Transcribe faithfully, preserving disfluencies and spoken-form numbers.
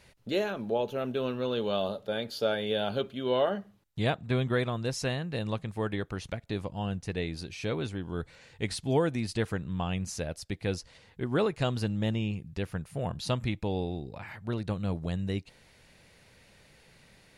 Yeah, Walter, I'm doing really well. Thanks. I uh, hope you are. Yep, doing great on this end, and looking forward to your perspective on today's show as we were explore these different mindsets, because it really comes in many different forms. Some people really don't know when they